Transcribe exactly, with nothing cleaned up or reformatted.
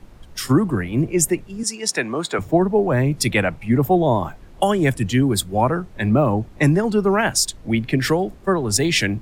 TruGreen is the easiest and most affordable way to get a beautiful lawn. All you have to do is water and mow, and they'll do the rest. Weed control, fertilization,